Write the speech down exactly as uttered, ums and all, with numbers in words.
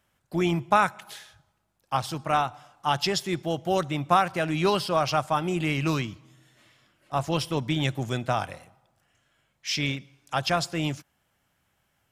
cu impact asupra acestui popor din partea lui Iosua și a familiei lui a fost o binecuvântare. Și această